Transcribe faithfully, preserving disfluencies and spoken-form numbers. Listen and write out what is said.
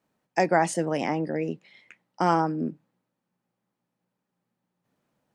aggressively angry. Um,